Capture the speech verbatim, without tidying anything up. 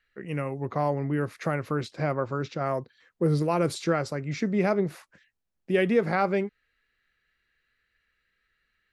you know, recall when we were trying to first have our first child, where there's a lot of stress. Like you should be having the idea of having